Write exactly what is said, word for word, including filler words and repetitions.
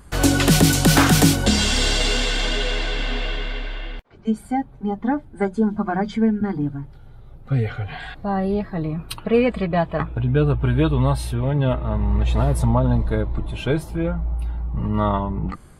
пятьдесят метров, затем поворачиваем налево. Поехали. Поехали. Привет, ребята. Ребята, привет. У нас сегодня э, начинается маленькое путешествие на